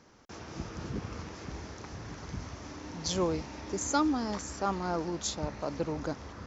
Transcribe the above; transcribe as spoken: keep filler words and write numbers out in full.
джой ты самая самая лучшая подруга